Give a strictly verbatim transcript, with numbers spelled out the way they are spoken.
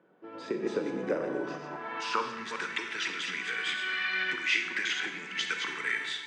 sense limitar-los. Somnis de totes les mides, projectes comuns de progrés.